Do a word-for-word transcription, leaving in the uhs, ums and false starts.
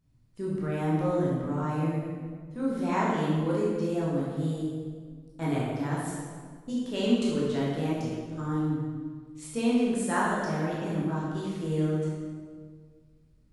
Through bramble and briar, through valley and wooded dale went he, and at dusk he came to a gigantic pine, standing solitary in a rocky field.